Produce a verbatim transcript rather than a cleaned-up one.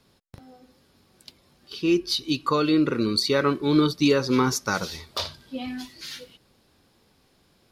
Hitch y Collins renunciaron unos días más tarde.